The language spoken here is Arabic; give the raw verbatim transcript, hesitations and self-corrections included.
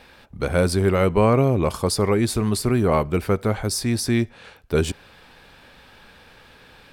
بهذه العبارة لخص الرئيس المصري عبد الفتاح السيسي تج...